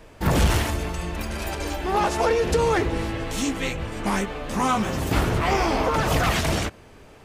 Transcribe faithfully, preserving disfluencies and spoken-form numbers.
Ross, what are you doing? Keeping my promise.